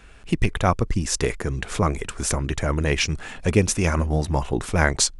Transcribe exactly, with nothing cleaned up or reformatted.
He picked up a pea stick and flung it with some determination against the animal's mottled flanks.